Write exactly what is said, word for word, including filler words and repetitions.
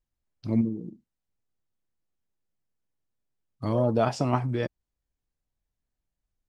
هم. اه، ده احسن واحد بيعمل.